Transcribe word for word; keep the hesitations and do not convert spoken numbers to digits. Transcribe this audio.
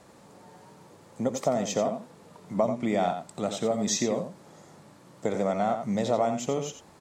No obstant això, va ampliar la seva missió per demanar més avanços